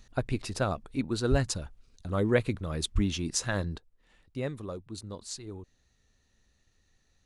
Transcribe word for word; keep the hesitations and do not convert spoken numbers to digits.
I picked it up. It was a letter, and I recognized Brigitte's hand. The envelope was not sealed.